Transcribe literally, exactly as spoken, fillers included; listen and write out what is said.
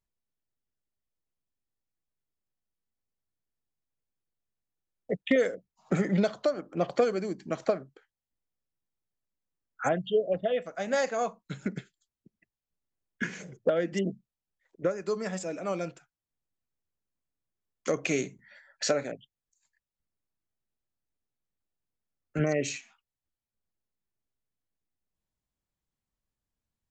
اوكي. بنقترب نقترب يا دود، نقترب. هنشوف، شايفك عيناك اهو. طب اديني. دلوقتي دور مين هيسأل، انا ولا انت؟ اوكي. هسألك حاجة. ماشي.